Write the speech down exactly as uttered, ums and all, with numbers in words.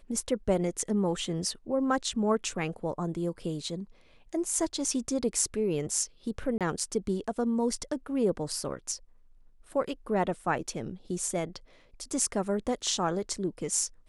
Mister Bennet's emotions were much more tranquil on the occasion, and such as he did experience he pronounced to be of a most agreeable sort. For it gratified him, he said, to discover that Charlotte Lucas